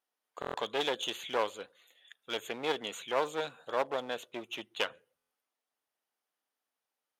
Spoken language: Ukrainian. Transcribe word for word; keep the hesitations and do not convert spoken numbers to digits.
Крокодилячі сльози – лицемірні сльози, роблене співчуття